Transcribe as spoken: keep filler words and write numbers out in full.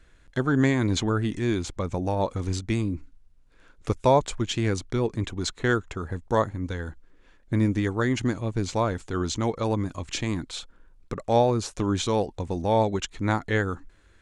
Every man is where he is by the law of his being. The thoughts which he has built into his character have brought him there, and in the arrangement of his life there is no element of chance, but all is the result of a law which cannot err.